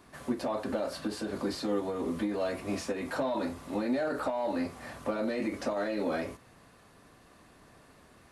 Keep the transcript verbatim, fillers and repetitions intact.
We talked about specifically sort of what it would be like, and he said he'd call me. Well, he never called me, but I made the guitar anyway.